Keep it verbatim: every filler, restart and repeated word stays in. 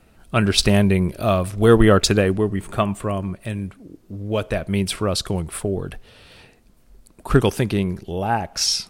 understanding of where we are today, where we've come from, and what that means for us going forward. Critical thinking lacks